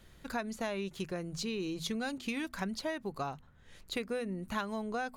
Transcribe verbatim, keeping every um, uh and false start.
감사의 기관지 중앙기율감찰부가 최근 당원과